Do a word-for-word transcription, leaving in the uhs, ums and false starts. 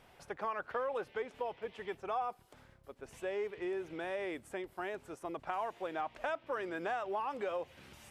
To Connor Curlis, baseball pitcher gets it off, but the save is made. Saint Francis on the power play now, peppering the net. Longo